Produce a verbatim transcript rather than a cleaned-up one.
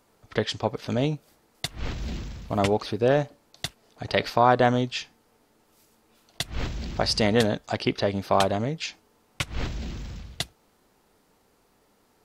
a protection poppet for me. When I walk through there, I take fire damage. If I stand in it, I keep taking fire damage.